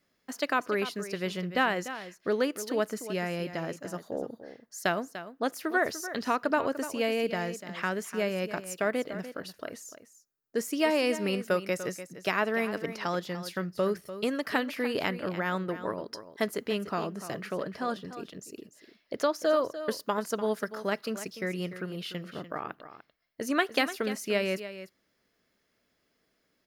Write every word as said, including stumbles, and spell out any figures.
Domestic Operations Division does relates to what the C I A does as a whole. So, let's reverse and talk about what the C I A does and how the C I A got started in the first place. The C I A's main focus is gathering of intelligence from both in the country and around the world, hence it being called the Central Intelligence Agency. It's also responsible for collecting security information from abroad. As you might guess from the C I A's